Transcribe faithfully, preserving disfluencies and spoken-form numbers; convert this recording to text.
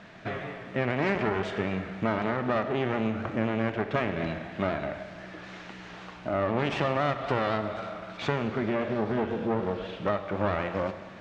in an interesting manner, but even in an entertaining manner. Uh, we shall not uh, soon forget your visit with us, Doctor White. Uh,